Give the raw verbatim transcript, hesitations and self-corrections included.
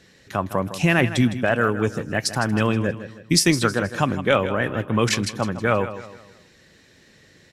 come from? Can I do better with it next time, knowing that these things are going to come and go, right? Like emotions come and go.